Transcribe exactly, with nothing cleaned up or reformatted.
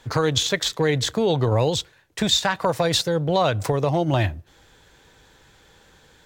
encouraged sixth grade schoolgirls to sacrifice their blood for the homeland.